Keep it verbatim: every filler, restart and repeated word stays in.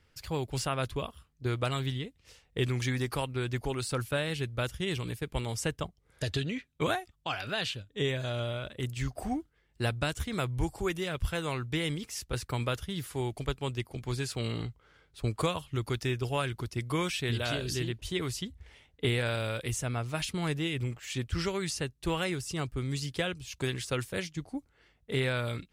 inscrit au conservatoire de Ballainvilliers. Et donc j'ai eu des cours de, des cours de solfège et de batterie et j'en ai fait pendant sept ans. T'as tenu? Ouais. Oh la vache. Et euh, et du coup, la batterie m'a beaucoup aidé après dans le B M X parce qu'en batterie, il faut complètement décomposer son son corps, le côté droit et le côté gauche et les, la, pieds, les, les pieds aussi. Et euh, et ça m'a vachement aidé et donc j'ai toujours eu cette oreille aussi un peu musicale parce que je connais le solfège du coup. Et euh,